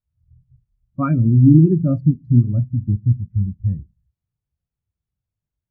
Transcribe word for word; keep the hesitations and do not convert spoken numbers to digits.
Finally, we made adjustments to elected district attorney pay.